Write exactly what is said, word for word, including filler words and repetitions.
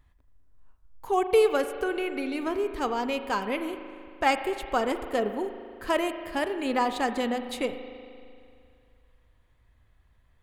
ખોટી વસ્તુની ડિલિવરી થવાને કારણે પેકેજ પરત કરવું ખરેખર નિરાશાજનક છે.